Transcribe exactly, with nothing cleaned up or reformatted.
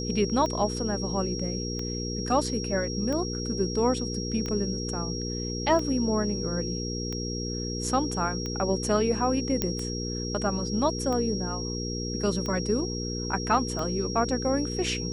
He did not often have a holiday, because he carried milk to the doors of the people in the town, every morning early. Sometime I will tell you how he did it, but I must not tell you now, because if I do, I can't tell you about their going fishing.